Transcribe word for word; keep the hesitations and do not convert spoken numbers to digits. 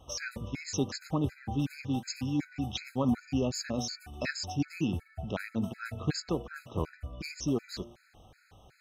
six twenty V V U one E S S S T Diamond Crystal Code